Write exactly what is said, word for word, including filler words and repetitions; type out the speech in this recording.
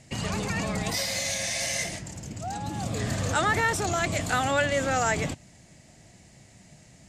Oh my gosh, I like it. I don't know what it is, but I like it.